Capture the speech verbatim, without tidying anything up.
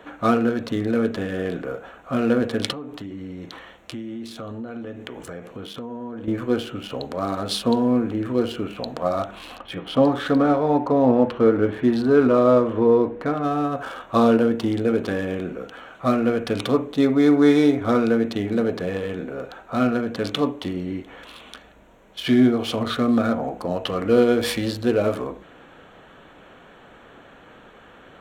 Enlève-t, enlève-t-elle, enlève-t-elle trop-dit, qui s'en allait au vêpres, son livre sous son bras, son livre sous son bras. Sur son chemin rencontre le fils de l'avocat. Enlève-t, enlève-t-elle, enlève-t-elle trop-dit, oui, oui, enlève-t, enlève-t-elle, enlève-t-elle trop-dit. Sur son chemin rencontre le fils de l'avocat.